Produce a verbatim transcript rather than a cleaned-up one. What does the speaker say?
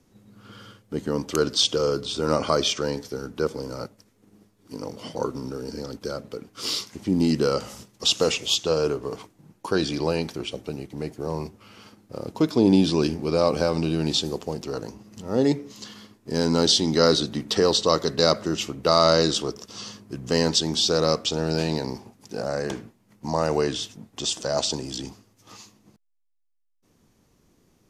Make your own threaded studs. They're not high strength. They're definitely not, you know, hardened or anything like that. But if you need a, a special stud of a crazy length or something, you can make your own uh, quickly and easily without having to do any single point threading. Alrighty. And I've seen guys that do tailstock adapters for dies with advancing setups and everything, and I, my way's just fast and easy.